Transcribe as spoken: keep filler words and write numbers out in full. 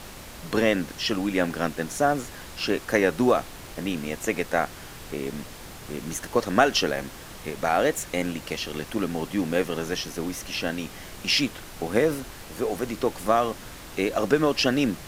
ברנד של וויליאם גרנט אנד סאנס, שכידוע אני מייצג את המזקקות המלט שלהם בארץ. אין לי קשר לטולמורדיו מעבר לזה שזה וויסקי שאני אישית אוהב ועובד איתו כבר הרבה מאוד שנים